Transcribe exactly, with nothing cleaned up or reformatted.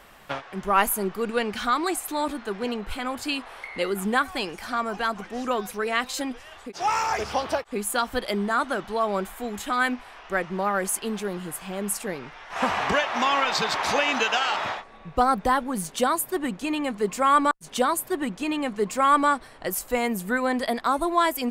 And Bryson Goodwin calmly slotted the winning penalty. There was nothing calm about the Bulldogs' reaction, who, who suffered another blow on full time, Brett Morris injuring his hamstring. Brett Morris has cleaned it up. But that was just the beginning of the drama, just the beginning of the drama as fans ruined an otherwise